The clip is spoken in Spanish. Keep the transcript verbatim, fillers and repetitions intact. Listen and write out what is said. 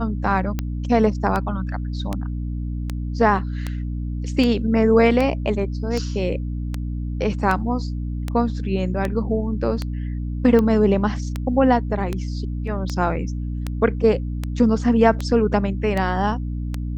contaron que él estaba con otra persona. O sea, sí, me duele el hecho de que estábamos construyendo algo juntos, pero me duele más como la traición, ¿sabes? Porque yo no sabía absolutamente nada